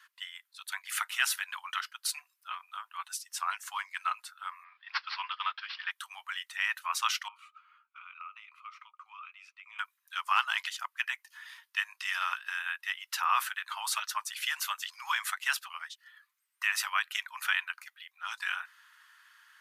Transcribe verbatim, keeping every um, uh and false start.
die sozusagen die Verkehrswende unterstützen. Äh, du hattest die Zahlen vorhin genannt, ähm, insbesondere natürlich Elektromobilität, Wasserstoff, äh, Ladeinfrastruktur, all diese Dinge äh, waren eigentlich abgedeckt, denn der, äh, der Etat für den Haushalt zwanzig vierundzwanzig nur im Verkehrsbereich, der ist ja weitgehend unverändert geblieben. Ne? Der